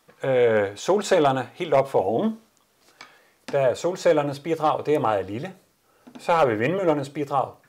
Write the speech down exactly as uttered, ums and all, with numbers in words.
Øh, solcellerne helt op for oven. Der er solcellernes bidrag, det er meget lille. Så har vi vindmøllernes bidrag,